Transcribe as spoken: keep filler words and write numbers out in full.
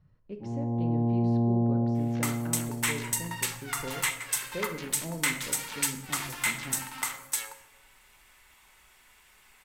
Accepting a few schoolbooks and some out-of-date census reports, they were the only books Jimmy Anderson had.